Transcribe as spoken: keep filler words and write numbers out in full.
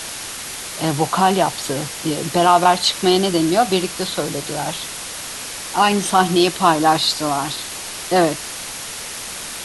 E, vokal yaptı. E, beraber çıkmaya ne deniyor? Birlikte söylediler. Aynı sahneyi paylaştılar. Evet.